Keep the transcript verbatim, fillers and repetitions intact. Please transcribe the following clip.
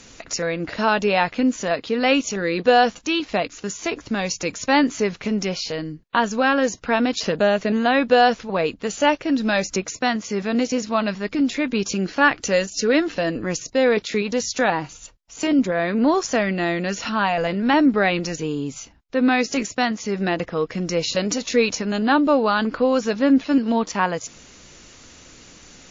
in cardiac and circulatory birth defects, the sixth most expensive condition, as well as premature birth and low birth weight, the second most expensive, and it is one of the contributing factors to infant respiratory distress syndrome, also known as hyaline membrane disease. The most expensive medical condition to treat and the number one cause of infant mortality.